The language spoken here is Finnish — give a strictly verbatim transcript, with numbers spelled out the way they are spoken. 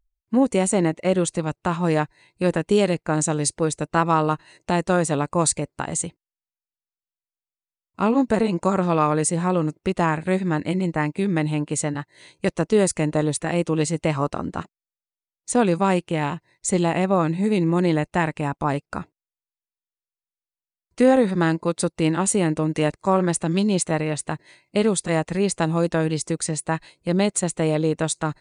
Muut jäsenet edustivat tahoja, joita tiedekansallispuisto tavalla tai toisella koskettaisi. Alun perin Korhola olisi halunnut pitää ryhmän enintään kymmenhenkisenä, jotta työskentelystä ei tulisi tehotonta. Se oli vaikeaa, sillä Evo on hyvin monille tärkeä paikka. Työryhmään kutsuttiin asiantuntijat kolmesta ministeriöstä, edustajat Riistanhoitoyhdistyksestä ja Metsästäjäliitosta,